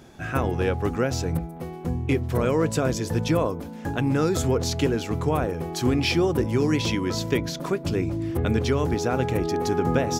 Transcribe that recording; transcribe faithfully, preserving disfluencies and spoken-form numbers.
how they are progressing. It prioritizes the job and knows what skill is required to ensure that your issue is fixed quickly and the job is allocated to the best